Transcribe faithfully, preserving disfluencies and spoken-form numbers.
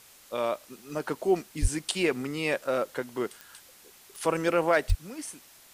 э, на каком языке мне э, как бы формировать мысль,